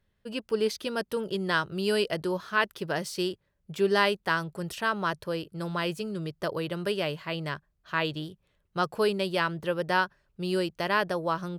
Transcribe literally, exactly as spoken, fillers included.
ꯄꯨꯂꯤꯁꯀꯤ ꯃꯇꯨꯡ ꯏꯟꯅ ꯃꯤꯑꯣꯏ ꯑꯗꯨ ꯍꯥꯠꯈꯤꯕ ꯑꯁꯤ ꯖꯨꯂꯥꯏ ꯇꯥꯡ ꯀꯨꯟꯊ꯭ꯔꯥ ꯃꯥꯊꯣꯏ ꯅꯣꯡꯃꯥꯏꯖꯤꯡ ꯅꯨꯃꯤꯠꯇ ꯑꯣꯏꯔꯝꯕ ꯌꯥꯏ ꯍꯥꯏꯅ ꯍꯥꯏꯔꯤ, ꯃꯈꯣꯏꯅ ꯌꯥꯝꯗ꯭ꯔꯕꯗ ꯃꯤꯑꯣꯏ ꯇꯔꯥꯗ ꯋꯥꯍꯟ